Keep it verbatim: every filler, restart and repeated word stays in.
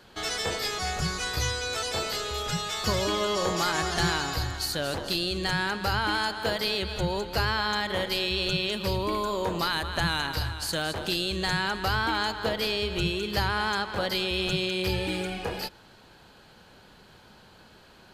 सकीना बा करे पुकार रे हो माता सकीना बा करे विलाप रे।